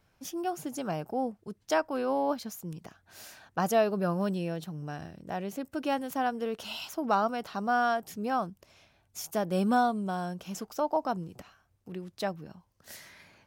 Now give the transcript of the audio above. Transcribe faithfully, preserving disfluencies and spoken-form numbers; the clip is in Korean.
신경 쓰지 말고 웃자고요 하셨습니다. 맞아요. 이거 명언이에요. 정말. 나를 슬프게 하는 사람들을 계속 마음에 담아두면 진짜 내 마음만 계속 썩어갑니다. 우리 웃자고요.